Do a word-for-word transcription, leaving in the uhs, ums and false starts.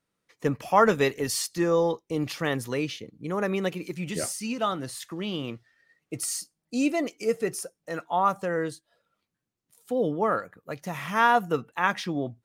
then part of it is still in translation. You know what I mean? Like if you just yeah. see it on the screen, it's even if it's an author's full work, like to have the actual